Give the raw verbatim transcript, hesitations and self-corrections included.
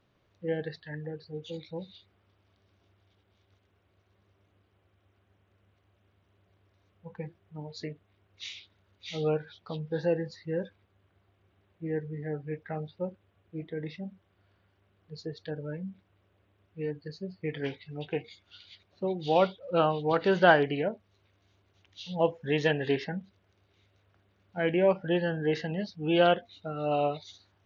Here standard circle, so okay, now see, our compressor is here. Here we have heat transfer, heat addition. This is turbine. Here this is heat rejection. Okay, so what uh, what is the idea of regeneration? Idea of regeneration is we are uh,